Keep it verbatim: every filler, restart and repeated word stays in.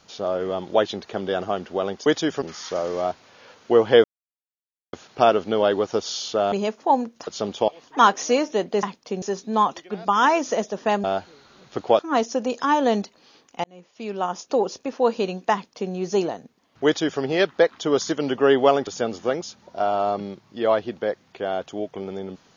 so um, waiting to come down home to Wellington. We're two from, so uh, we'll have part of Niue with us uh, we have formed at some time. Mark says that this acting is not goodbyes as the family uh, for quite ties to the island, and a few last thoughts before heading back to New Zealand. Where to from here? Back to a seven degree Wellington sounds of things. Um, yeah, I head back uh, to Auckland and then